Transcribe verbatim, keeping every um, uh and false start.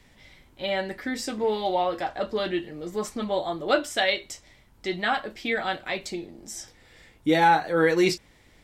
And The Crucible, while it got uploaded and was listenable on the website, did not appear on iTunes. Yeah, or at least